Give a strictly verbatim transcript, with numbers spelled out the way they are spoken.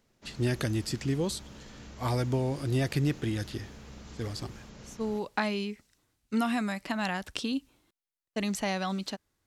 nejaká necitlivosť alebo nejaké neprijatie seba samé. Sú aj mnohé moje kamarátky, ktorým sa ja veľmi často